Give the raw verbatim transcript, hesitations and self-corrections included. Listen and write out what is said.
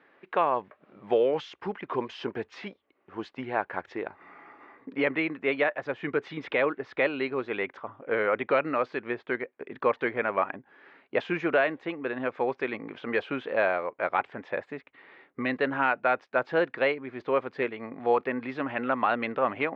Ligger vores publikums sympati hos de her karakterer? Jamen, det er, det er, ja, altså, sympatien skal, skal ligge hos Elektra, øh, og det gør den også et, et, stykke, et godt stykke hen ad vejen. Jeg synes jo, der er en ting med den her forestilling, som jeg synes er, er ret fantastisk, men den har, der, der er taget et greb i historiefortællingen, hvor den ligesom handler meget mindre om hævn,